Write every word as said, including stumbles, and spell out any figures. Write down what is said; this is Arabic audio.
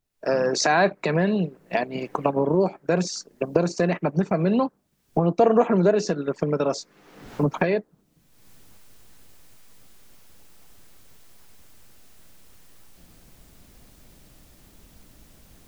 آه ساعات كمان يعني كنا بنروح درس لمدرس تاني احنا بنفهم منه، ونضطر نروح للمدرس اللي في المدرسه. أنت متخيل؟